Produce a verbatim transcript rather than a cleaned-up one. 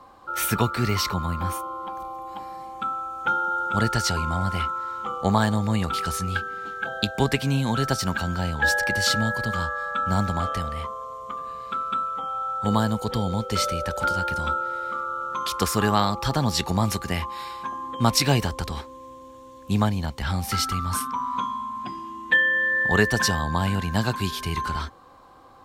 すごく嬉しく思います。俺たちは今までお前の思いを聞かずに一方的に俺たちの考えを押し付けてしまうことが何度もあったよね。お前のことを思ってしていたことだけど、きっとそれはただの自己満足で間違いだったと今になって反省しています。俺たちはお前より長く生きているから